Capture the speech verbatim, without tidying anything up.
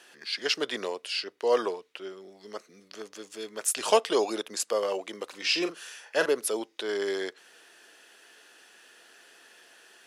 שיש מדינות שפועלות ומצליחות להוריד את מספר ההרוגים בכבישים, הן באמצעות